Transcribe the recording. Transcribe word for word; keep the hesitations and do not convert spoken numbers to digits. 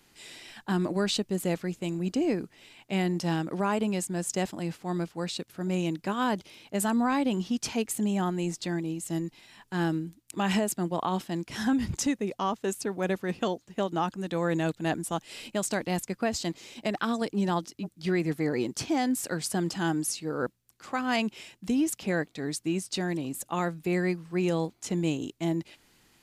Um, worship is everything we do. And um, writing is most definitely a form of worship for me. And God, as I'm writing, He takes me on these journeys. And um, my husband will often come into the office or whatever. He'll he'll knock on the door and open up, and so he'll start to ask a question. And I'll, you know, you're either very intense or sometimes you're crying. These characters, these journeys are very real to me. And